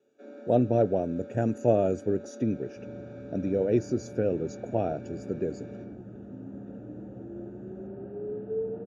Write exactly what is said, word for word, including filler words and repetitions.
One by one, the campfires were extinguished, and the oasis fell as quiet as the desert.